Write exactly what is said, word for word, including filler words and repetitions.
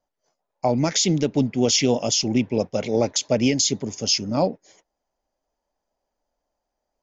El màxim de puntuació assolible per l'experiència professional